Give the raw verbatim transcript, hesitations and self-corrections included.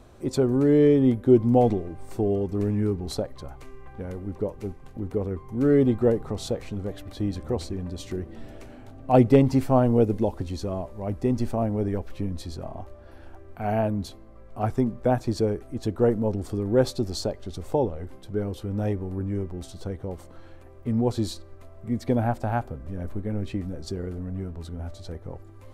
It's a really good model for the renewable sector. You know, we've got the, we've got a really great cross-section of expertise across the industry, identifying where the blockages are, identifying where the opportunities are, and I think that is a, it's a great model for the rest of the sector to follow, to be able to enable renewables to take off in what is, it's going to have to happen. You know, if we're going to achieve net zero, then renewables are going to have to take off.